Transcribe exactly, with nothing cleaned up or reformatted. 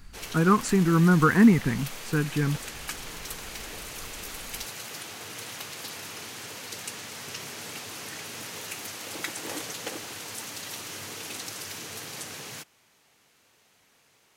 I don't seem to remember anything, said Jim.